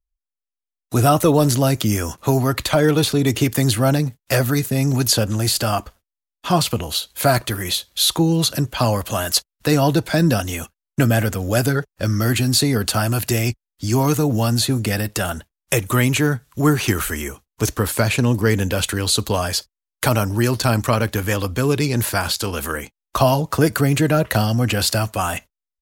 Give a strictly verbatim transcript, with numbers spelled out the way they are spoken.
Without the ones like you, who work tirelessly to keep things running, everything would suddenly stop. Hospitals, factories, schools, and power plants, they all depend on you. No matter the weather, emergency, or time of day, you're the ones who get it done. At Grainger, we're here for you with professional-grade industrial supplies. Count on real-time product availability and fast delivery. Call, click Grainger dot com, or just stop by.